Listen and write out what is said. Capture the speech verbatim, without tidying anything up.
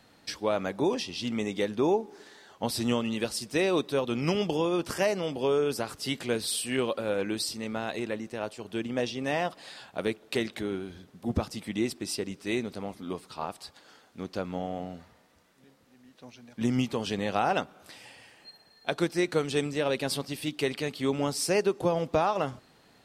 Je vois à ma gauche Gilles Menegaldo, enseignant en université, auteur de nombreux, très nombreux articles sur euh, le cinéma et la littérature de l'imaginaire, avec quelques goûts particuliers, spécialités, notamment Lovecraft, notamment les mythes en général. Les mythes en général. À côté, comme j'aime dire avec un scientifique, quelqu'un qui au moins sait de quoi on parle.